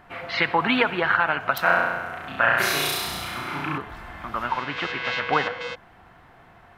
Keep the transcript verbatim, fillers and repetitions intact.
Se podría viajar al pasado y parece que en un futuro, nunca mejor dicho, quizás se pueda.